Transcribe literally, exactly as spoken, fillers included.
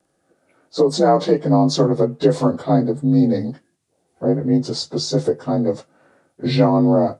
So it's now taken on sort of a different kind of meaning, right? It means a specific kind of genre